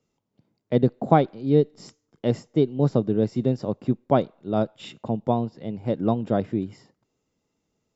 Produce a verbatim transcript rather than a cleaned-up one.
at the quiet estate most of the residents occupied large compounds and had long driveways